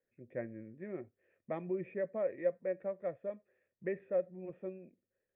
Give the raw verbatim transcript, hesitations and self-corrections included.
kendini, değil mi? Ben bu işi yapar, yapmaya kalkarsam beş saat bu masanın